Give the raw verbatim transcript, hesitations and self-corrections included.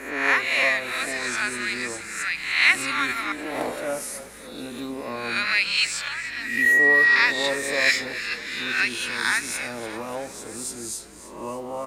I'm gonna do um before water softener. This is uh, well, so this is well water.